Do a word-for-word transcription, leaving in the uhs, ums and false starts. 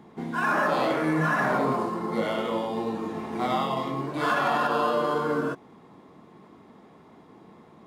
I know that old hound dog.